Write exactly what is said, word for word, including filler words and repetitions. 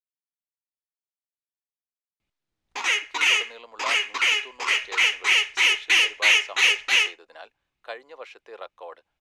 നീളമുള്ള നൂറ്റി തൊണ്ണൂറ് സ്റ്റേഷനുകളിൽ സ്പെഷ്യൽ പരിപാടി സംപ്രേഷണം ചെയ്തതിനാൽ കഴിഞ്ഞ വർഷത്തെ റെക്കോർഡ്